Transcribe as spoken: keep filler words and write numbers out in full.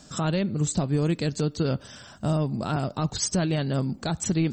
ხარე რუსთავი ორი კერძოდ აქვს ძალიან მკაცრი